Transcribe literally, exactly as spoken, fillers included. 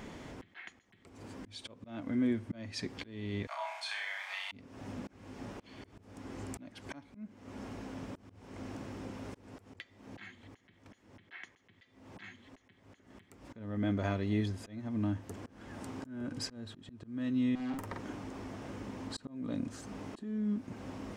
Stop that. We move basically on to the next pattern. Got to remember how to use the thing, haven't I? Uh, so switch into menu, song length two.